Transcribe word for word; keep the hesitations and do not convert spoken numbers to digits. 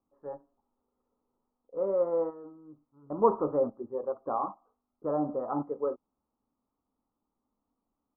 E, è molto semplice in realtà, chiaramente anche quello.